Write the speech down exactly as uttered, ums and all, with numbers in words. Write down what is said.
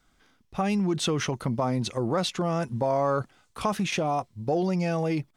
Pinewood Social combines a restaurant, bar, coffee shop, bowling alley,